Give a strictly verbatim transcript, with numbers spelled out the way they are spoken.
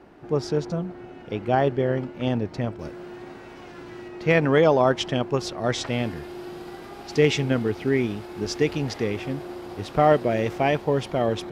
system, a guide bearing, and a template. ten rail arch templates are standard. Station number three, the sticking station, is powered by a five horsepower